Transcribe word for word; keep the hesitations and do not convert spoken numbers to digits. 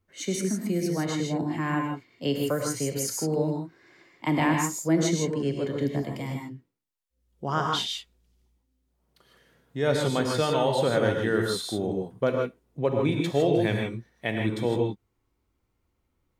She's confused why she won't have a first day of school and asks when she will be able to do that again. Wash. Yeah, so my son also had a year of school, but what we told him, and we told